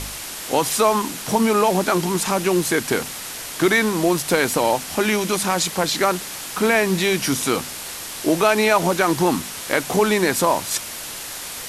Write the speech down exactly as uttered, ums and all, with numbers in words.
어썸 포뮬러 화장품 사 종 세트, 그린 몬스터에서 헐리우드 사십팔 시간 클렌즈 주스, 오가니아 화장품 에콜린에서